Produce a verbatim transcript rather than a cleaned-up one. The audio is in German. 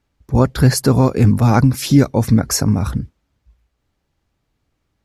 Bordrestaurant im Wagen vier aufmerksam machen.